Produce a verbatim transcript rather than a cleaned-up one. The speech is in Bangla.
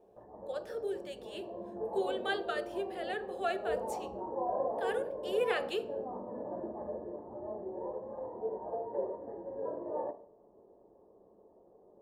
কথা বলতে গিয়ে গোলমাল বাঁধিয়ে ফেলার ভয় পাচ্ছি, কারণ এর আগে